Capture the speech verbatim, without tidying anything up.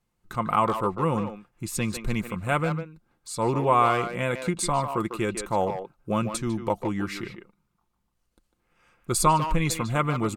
come out of her room, he sings Penny from Heaven, So Do I, and a cute song for the kids called One, Two, Buckle Your Shoe. The song Pennies from Heaven was